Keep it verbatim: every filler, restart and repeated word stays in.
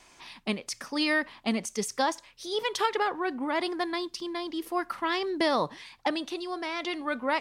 And it's clear and it's discussed. He even talked about regretting the nineteen ninety-four crime bill. I mean, can you imagine regret